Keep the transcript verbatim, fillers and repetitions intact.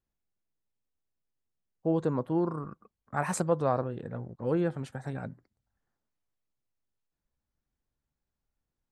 قوة الموتور على حسب برضه العربية، لو قوية فمش محتاج يعدل.